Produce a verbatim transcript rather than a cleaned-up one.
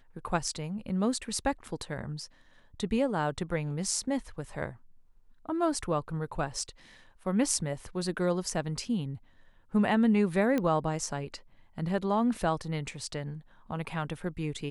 requesting, in most respectful terms, to be allowed to bring Miss Smith with her. A most welcome request, for Miss Smith was a girl of seventeen, whom Emma knew very well by sight, and had long felt an interest in, on account of her beauty.